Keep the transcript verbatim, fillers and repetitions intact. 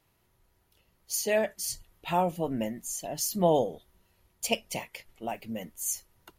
Cert's powerful mints are small, tic-tac-like mints.